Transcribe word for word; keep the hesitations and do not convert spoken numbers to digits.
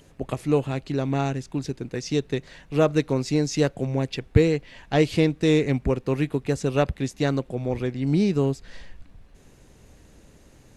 Boca Floja, Aquilamar, School setenta y siete, rap de conciencia como H P, hay gente en Puerto Rico que hace rap cristiano como Redimidos.